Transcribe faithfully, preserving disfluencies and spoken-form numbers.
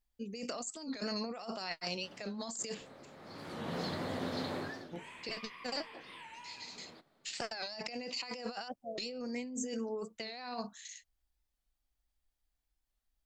البيت اصلا كان النور قطع، يعني كان مصيف كده. فكانت حاجة بقى طبيعية وننزل وبتاع.